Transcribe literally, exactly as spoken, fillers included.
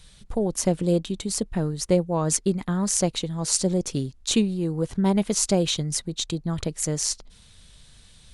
Reports have led you to suppose there was in our section hostility to you with manifestations which did not exist.